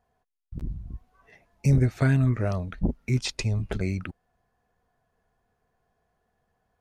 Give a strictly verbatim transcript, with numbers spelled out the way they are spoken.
In the final round, each team played